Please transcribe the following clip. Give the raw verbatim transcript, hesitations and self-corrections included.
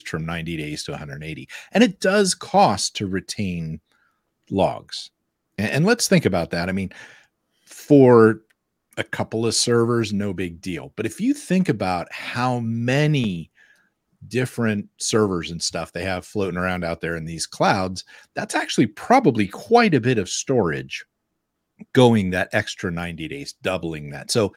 from ninety days to one hundred eighty. And it does cost to retain logs. And, and let's think about that. I mean, for a couple of servers, no big deal. But if you think about how many different servers and stuff they have floating around out there in these clouds, that's actually probably quite a bit of storage going that extra ninety days, doubling that. So